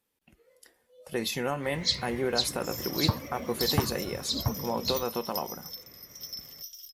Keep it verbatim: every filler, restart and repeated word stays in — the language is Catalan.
Tradicionalment el llibre ha estat atribuït al profeta Isaïes com a autor de tota l'obra.